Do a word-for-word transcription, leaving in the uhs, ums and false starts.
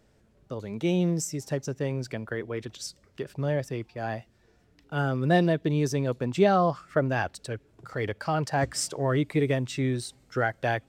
building games, these types of things. Again, great way to just get familiar with the A P I. Um, and then I've been using OpenGL from that to create a context, or you could again choose DirectX